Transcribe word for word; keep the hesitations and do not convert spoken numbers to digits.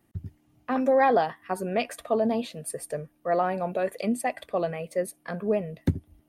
Amborella has a mixed pollination system, relying on both insect pollinators and wind.